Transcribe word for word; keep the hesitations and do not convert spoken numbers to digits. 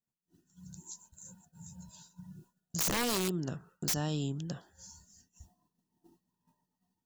Взаимно, взаимно.